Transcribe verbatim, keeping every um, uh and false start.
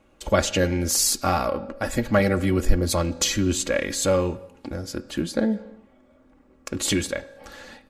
questions. Uh, I think my interview with him is on Tuesday. So is it Tuesday? It's Tuesday.